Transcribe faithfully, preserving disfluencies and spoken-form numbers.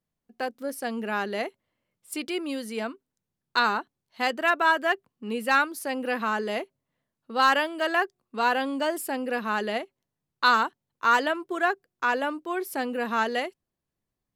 पुरातत्व सङ्ग्रहालय, city museum, आ हैदराबादक निजाम सङ्ग्रहालय, वारङ्गलक वारङ्गल सङ्ग्रहालय, आ आलमपुरक आलमपुर सङ्ग्रहालय।